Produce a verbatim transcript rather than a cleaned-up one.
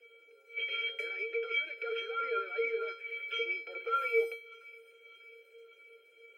En las instituciones carcelarias de la isla, sin importar la